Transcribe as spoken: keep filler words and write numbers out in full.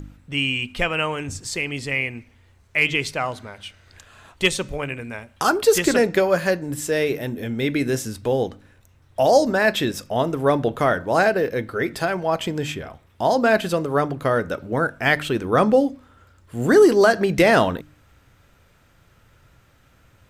the Kevin Owens, Sami Zayn, A J Styles match. Disappointed in that. I'm just Dis- going to go ahead and say, and, and maybe this is bold, all matches on the Rumble card, while I had a, a great time watching the show, all matches on the Rumble card that weren't actually the Rumble really let me down.